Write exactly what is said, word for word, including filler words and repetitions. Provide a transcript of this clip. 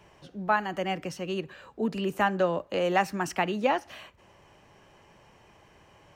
van a tener que seguir utilizando eh, las mascarillas.